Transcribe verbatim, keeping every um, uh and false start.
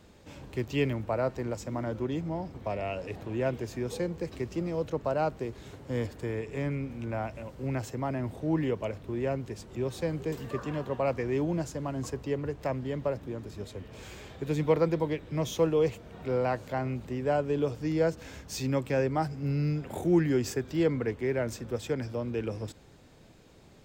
que tiene un parate en la Semana de Turismo para estudiantes y docentes, que tiene otro parate este, en la, una semana en julio para estudiantes y docentes, y que tiene otro parate de una semana en septiembre también para estudiantes y docentes. Esto es importante porque no solo es la cantidad de los días, sino que además julio y septiembre, que eran situaciones donde los docentes